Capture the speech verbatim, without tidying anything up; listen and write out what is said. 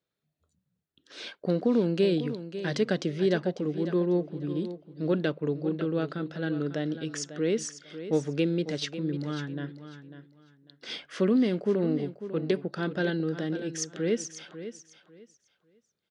Ku nkulungo eyo ate kati viirako ku luguudo olwokubiri ng'odda ku luguudo lwa Kampala Northern Express ovuga emmita kikumi mu ana. Fuluma enkulungo odde ku Kampala Northern Express